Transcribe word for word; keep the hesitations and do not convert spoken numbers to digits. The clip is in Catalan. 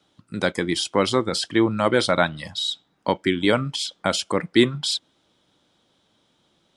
de què disposa descriu noves aranyes, opilions, escorpins...